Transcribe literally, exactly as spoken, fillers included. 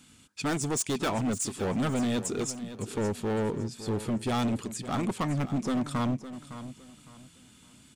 Ich meine, sowas geht ja auch nicht sofort, ne? Wenn er jetzt erst vor, vor so fünf Jahren im Prinzip angefangen hat mit seinem Kram,